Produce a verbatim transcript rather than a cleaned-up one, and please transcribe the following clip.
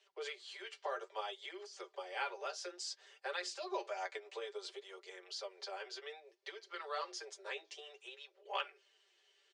was a huge part of my youth, of my adolescence, and I still go back and play those video games sometimes. I mean, dude's been around since nineteen eighty-one.